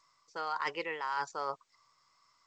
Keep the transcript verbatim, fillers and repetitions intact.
아기를 낳아서